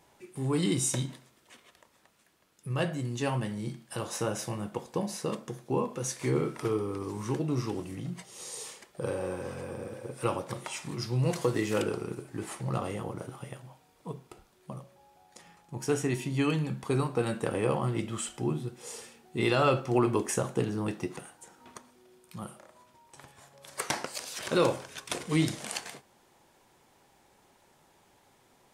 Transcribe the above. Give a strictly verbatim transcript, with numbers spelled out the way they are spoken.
Vous voyez ici, Made in Germany. Alors ça a son importance, ça. Pourquoi? Parce que euh, au jour d'aujourd'hui, euh, alors attendez, je vous, je vous montre déjà le, le fond, l'arrière, voilà l'arrière. Hop, voilà. Donc ça c'est les figurines présentes à l'intérieur, hein, les douze poses. Et là pour le box art, elles ont été peintes. Voilà. Alors, oui.